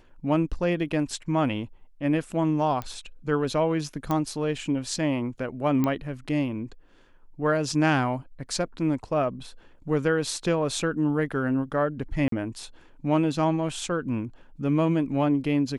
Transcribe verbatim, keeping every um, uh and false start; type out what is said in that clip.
One played against money, and if one lost, there was always the consolation of saying that one might have gained. Whereas now, except in the clubs, where there is still a certain rigor in regard to payments, one is almost certain, the moment one gains a